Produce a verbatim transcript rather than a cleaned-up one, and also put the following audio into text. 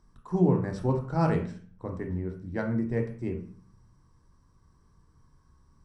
Coolness, what courage, continued the young detective.